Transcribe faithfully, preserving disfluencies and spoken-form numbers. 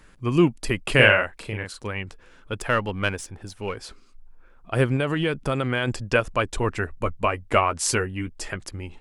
"The loop, take care," Kane exclaimed, a terrible menace in his voice. "I have never yet done a man to death by torture, but by God, sir, you tempt me."